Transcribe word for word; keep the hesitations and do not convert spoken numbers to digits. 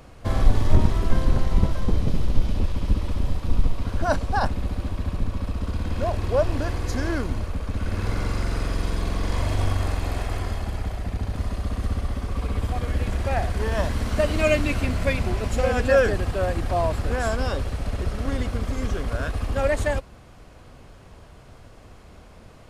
Not one but two. Are you following these back? Yeah. Don't you know they're nicking people to turn yeah, left, they're the dirty bastards. Yeah, I know. It's really confusing, that. No, that's how